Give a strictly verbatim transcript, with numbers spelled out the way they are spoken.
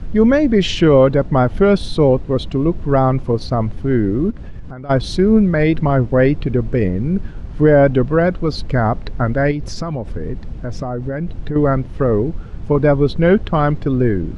You may be sure that my first thought was to look round for some food, and I soon made my way to the bin, where the bread was kept, and ate some of it as I went to and fro, for there was no time to lose.